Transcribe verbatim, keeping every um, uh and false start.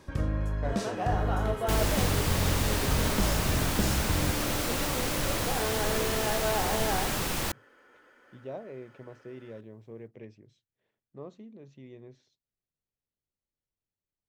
Y ya, eh, ¿qué más te diría yo sobre precios? No, sí, lo- si bien es